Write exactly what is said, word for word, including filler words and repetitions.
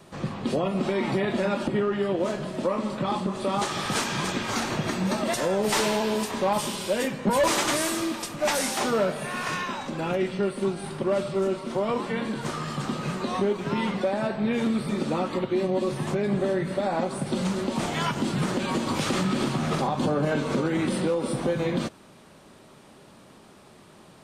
One big hit and a pirouette from Coppertop. Oh, Cop, they've broken Nitrous. Nitrous's thresher is broken. Could be bad news. He's not going to be able to spin very fast. Copperhead three still spinning.